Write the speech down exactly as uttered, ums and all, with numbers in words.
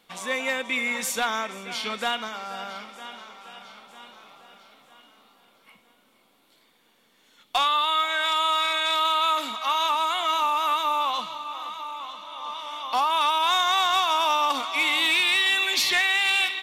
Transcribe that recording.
زی بی سر شدنم. آه آه آه آه این شب